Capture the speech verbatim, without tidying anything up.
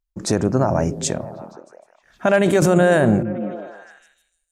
국제로도 나와 있죠. 하나님께서는